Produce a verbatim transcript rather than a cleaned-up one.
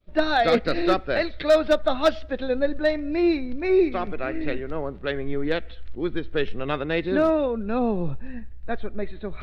die. Doctor, stop that. They'll close up the hospital and they'll blame me, me. Stop it, I tell you. No one's blaming you yet. Who is this patient? Another native? No, no. That's what makes it so